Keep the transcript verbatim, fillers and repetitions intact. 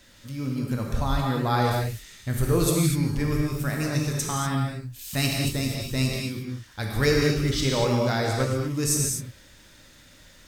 you and you can apply in your life. And for those of you who've been with me for any length of time, thank you, thank you, thank you. I greatly appreciate all you guys, whether you listen